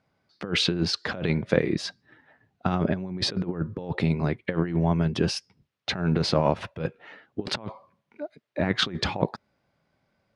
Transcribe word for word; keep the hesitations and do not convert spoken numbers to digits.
versus cutting phase. Um, and when we said the word bulking, like every woman just turned us off. But we'll talk, actually talk